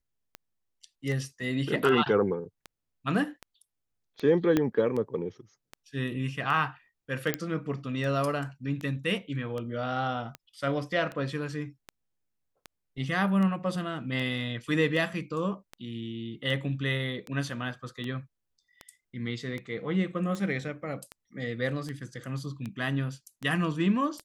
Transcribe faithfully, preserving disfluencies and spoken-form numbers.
Y este, dije, Siempre hay un ah, karma. ¿manda? Siempre hay un karma con esos. Sí, y dije, ah, perfecto, es mi oportunidad ahora. Lo intenté y me volvió a, pues, a ghostear, por decirlo así. Y dije, ah, bueno, no pasa nada. Me fui de viaje y todo, y ella cumple una semana después que yo. Y me dice de que, oye, ¿cuándo vas a regresar para eh, vernos y festejar nuestros cumpleaños? Ya nos vimos